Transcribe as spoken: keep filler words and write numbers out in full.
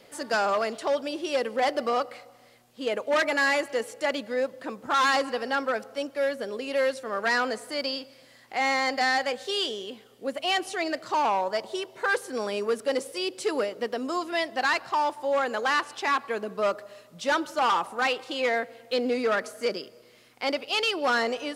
ago and told me he had read the book. He had organized a study group comprised of a number of thinkers and leaders from around the city, and uh, that he was answering the call, that he personally was going to see to it that the movement that I call for in the last chapter of the book jumps off right here in New York City. And if anyone is